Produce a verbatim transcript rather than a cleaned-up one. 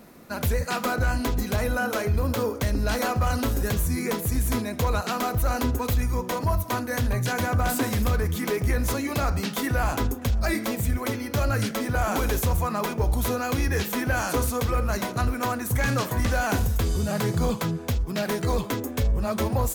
Nate Abadan, Delilah like Londo and Liaban. Them see it season and call her Amatan. But we go promote man them like Jagaban. Say you know they kill again, so you not been killer. How you can feel when you need done, you pillar. When they suffer now we boku, so now we they feel her. So so blood now you and we know on this kind of leader. Una they go, una they go, una go most